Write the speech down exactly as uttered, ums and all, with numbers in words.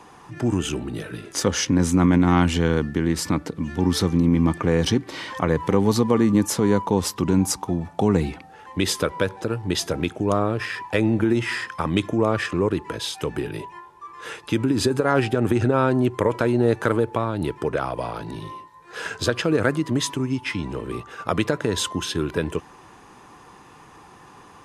buruzu měli. Což neznamená, že byli snad burzovními makléři, ale provozovali něco jako studentskou kolej. mistr Petr, mistr Mikuláš, Engliš a Mikuláš Loripes to byli. Ti byli ze Drážďan vyhnáni pro tajné krvepáně podávání. Začali radit mistru Jičínovi, aby také zkusil tento